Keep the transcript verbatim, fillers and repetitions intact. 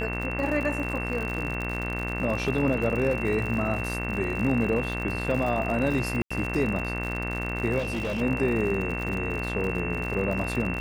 ¿Qué carrera has escogido tú? No, yo tengo una carrera que es más de números, que se llama Análisis de Sistemas, que es básicamente eh, sobre programación.